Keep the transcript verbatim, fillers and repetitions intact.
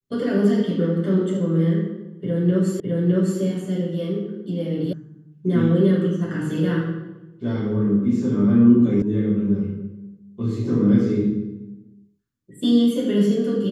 Otra cosa es que me gusta mucho comer, pero no, sé- pero no sé hacer bien y debería. Una Y buena pizza casera. claro, bueno, pizza la verdad nunca hice, tendría que aprender. ¿Vos hiciste alguna vez? Sí. Sí hice, pero siento que